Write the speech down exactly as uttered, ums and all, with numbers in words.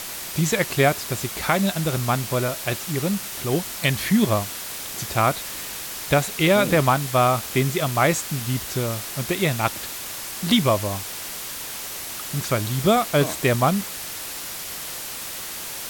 Diese erklärt, dass sie keinen anderen Mann wolle als ihren, Flo, Entführer. Zitat, dass er der Mann war, den sie am meisten liebte und der ihr nackt lieber war. Und zwar lieber als der Mann,